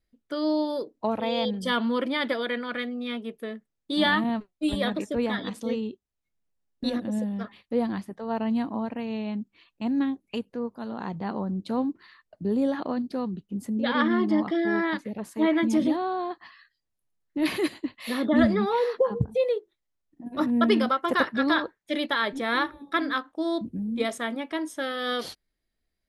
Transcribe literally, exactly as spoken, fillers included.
Itu di Oren. jamurnya ada oren-orennya gitu. Iya, Nah, iya bener aku itu suka yang itu. asli. Iya aku Heeh, suka. itu yang asli tuh warnanya oren. Enak itu kalau ada oncom, belilah oncom, bikin Nggak sendiri nih. ada Mau aku Kak. kasih Lain resepnya aja deh. ya. Nggak ada Nih, nyambung apa? sini. Oh, tapi nggak apa-apa Kak. Catat dulu. Kakak cerita aja. Kan Mm-mm. aku Mm-mm. biasanya kan se